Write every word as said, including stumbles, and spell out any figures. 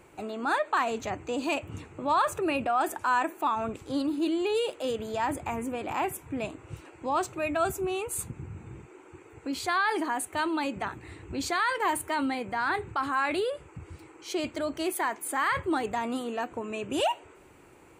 Animal पाए जाते हैं। Vast meadows are found in hilly areas as well as plane. Vast meadows means विशाल घास का मैदान। विशाल घास का मैदान पहाड़ी क्षेत्रों के साथ साथ मैदानी इलाकों में भी